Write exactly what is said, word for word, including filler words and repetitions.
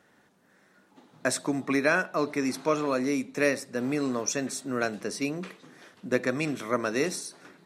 Es complirà el que disposa la Llei tres de mil nou-cents noranta-cinc de camins ramaders